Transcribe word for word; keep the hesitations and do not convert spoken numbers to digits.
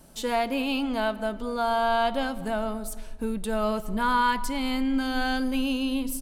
shedding of the blood of those who doth not in the least